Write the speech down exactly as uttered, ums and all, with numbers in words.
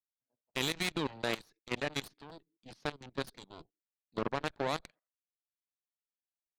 Elebidun nahiz eleaniztun izan gintezkegu, norbanakoak?